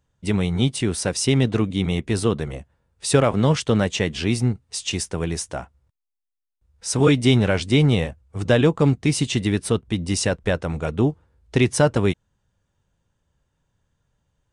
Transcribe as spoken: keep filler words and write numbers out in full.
невидимой нитью со всеми другими эпизодами, все равно, что начать жизнь с чистого листа. Свой день рождения в далеком тысяча девятьсот пятьдесят пятом году, тридцатого